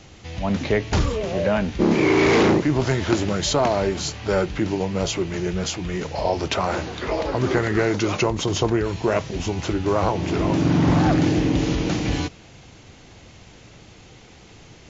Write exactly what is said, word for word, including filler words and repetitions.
One kick, you're done. People think because of my size that people don't mess with me. They mess with me all the time. I'm the kind of guy that just jumps on somebody and grapples them to the ground, you know.